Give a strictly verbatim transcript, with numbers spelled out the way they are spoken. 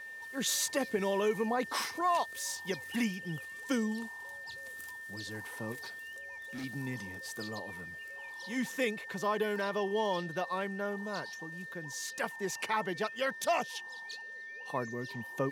You're stepping all over my crops, you bleeding fool. Wizard folk. Bleeding idiots, the lot of them. You think, because I don't have a wand, that I'm no match? Well, you can stuff this cabbage up your tush. Hard-working folk